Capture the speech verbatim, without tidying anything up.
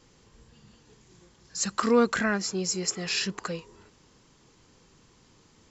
закрой экран с неизвестной ошибкой